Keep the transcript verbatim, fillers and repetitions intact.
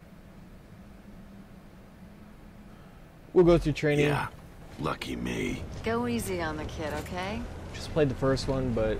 We'll go through training. Yeah, lucky me. Go easy on the kid, okay? Just played the first one, but